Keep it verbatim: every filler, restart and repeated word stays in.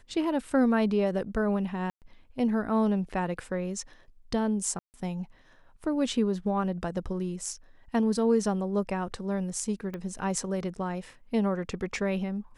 She had a firm idea that Berwin had, in her own emphatic phrase, done something, for which he was wanted by the police, and was always on the lookout to learn the secret of his isolated life, in order to betray him,